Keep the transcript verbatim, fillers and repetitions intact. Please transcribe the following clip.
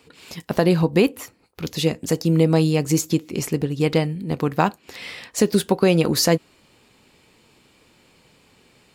A tady Hobbit, protože zatím nemají jak zjistit, jestli byl jeden nebo dva, se tu spokojeně usadí.